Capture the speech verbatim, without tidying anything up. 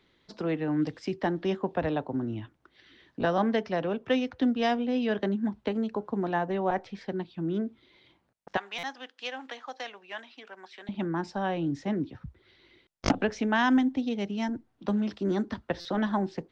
construir donde existan riesgos para la comunidad. La D O M declaró el proyecto inviable y organismos técnicos como la D O H y Cernagiomín también advirtieron riesgos de aluviones y remociones en masa e incendios. Aproximadamente llegarían dos mil quinientas personas a un sector